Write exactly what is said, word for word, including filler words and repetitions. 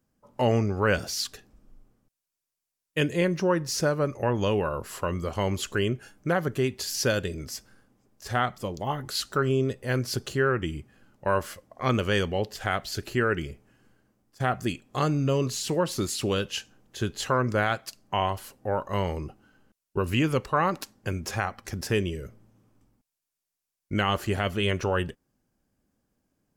own risk. In Android seven or lower, from the home screen, navigate to Settings, tap the lock screen and Security, or if unavailable, tap Security. Tap the Unknown Sources switch to turn that off or on. Review the prompt and tap Continue. Now if you have Android